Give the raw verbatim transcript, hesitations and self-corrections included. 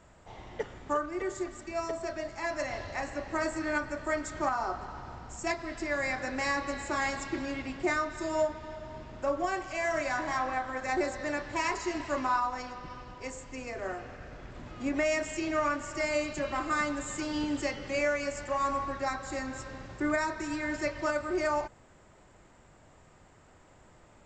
Her leadership skills have been evident as the president of the French Club, secretary of the Math and Science Community Council. The one area, however, that has been a passion for Molly is theater. You may have seen her on stage or behind the scenes at various drama productions throughout the years at Clover Hill.